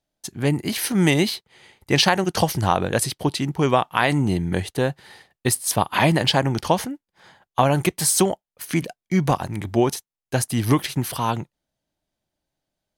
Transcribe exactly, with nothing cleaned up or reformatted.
Wenn ich für mich die Entscheidung getroffen habe, dass ich Proteinpulver einnehmen möchte, ist zwar eine Entscheidung getroffen, aber dann gibt es so viel Überangebot, dass die wirklichen Fragen